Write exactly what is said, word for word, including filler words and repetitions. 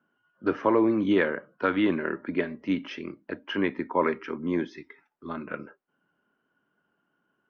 The following year Tavener began teaching at Trinity College of Music, London.